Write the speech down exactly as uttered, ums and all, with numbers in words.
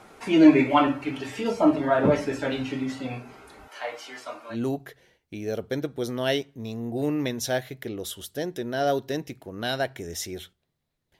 feeling they wanted people to feel something right away, so they started introducing types here, something like Luke, y de repente pues no hay ningún mensaje que lo sustente, nada auténtico, nada que decir.